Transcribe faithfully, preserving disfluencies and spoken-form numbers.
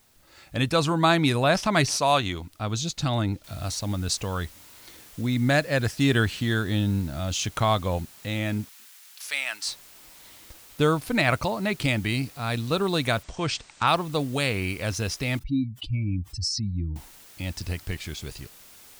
And it does remind me, the last time I saw you, I was just telling uh, someone this story. We met at a theater here in uh, Chicago, and fans, they're fanatical, and they can be. I literally got pushed out of the way as a stampede came to see you and to take pictures with you.